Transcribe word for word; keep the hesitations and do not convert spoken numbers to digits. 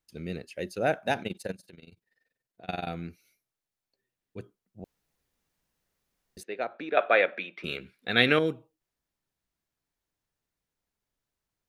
the minutes, right? So that that made sense to me. Um, with they got beat up by a B team, and I know